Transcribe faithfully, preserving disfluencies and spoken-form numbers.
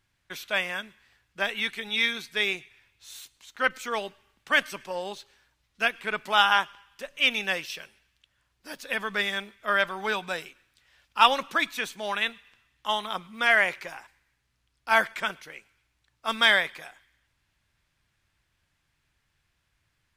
understand that you can use the scriptural principles that could apply to any nation that's ever been or ever will be. I want to preach this morning on America, our country, America.